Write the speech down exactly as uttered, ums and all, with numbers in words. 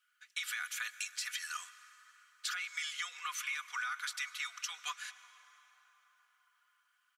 I hvert fald indtil videre. Tre millioner flere polakker stemte i oktober.